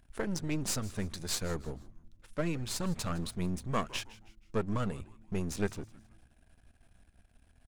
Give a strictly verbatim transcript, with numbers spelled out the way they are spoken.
Friends mean something to the cerebral. Fame sometimes means much, but money means little.